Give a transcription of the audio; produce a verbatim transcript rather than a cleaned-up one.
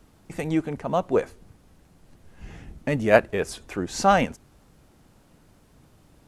anything you can come up with. And yet it's through science